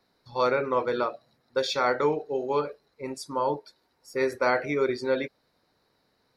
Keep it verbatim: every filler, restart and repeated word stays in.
Horror novella "The Shadow over Innsmouth" says that he originally